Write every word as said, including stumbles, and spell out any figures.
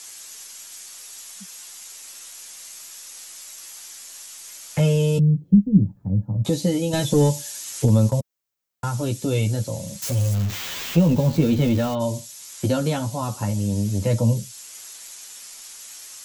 哎，其实也还好，就是应该说我们公司它会对那种，哎，因为我们公司有一些比较比较量化排名，你在公